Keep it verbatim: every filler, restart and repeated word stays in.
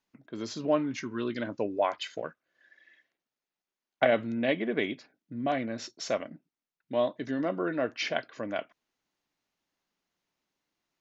because this is one that you're really going to have to watch for. I have negative eight minus seven. Well, if you remember in our check from that